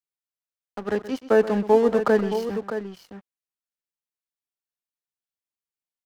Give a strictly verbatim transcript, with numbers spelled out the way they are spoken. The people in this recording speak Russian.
Обратись по этому поводу к Алисе.